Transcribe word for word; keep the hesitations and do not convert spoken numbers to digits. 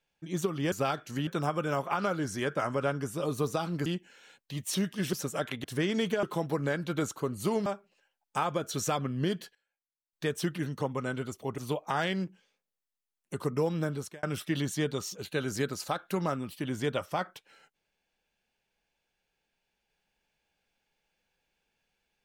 isoliert sagt, wie, dann haben wir den auch analysiert, da haben wir dann ges- so Sachen wie, die zyklisch ist das Aggregat weniger Komponente des Konsumers, aber zusammen mit der zyklischen Komponente des Produkts. So ein Ökonom nennt es gerne stilisiertes, stilisiertes Faktum, ein stilisierter Fakt.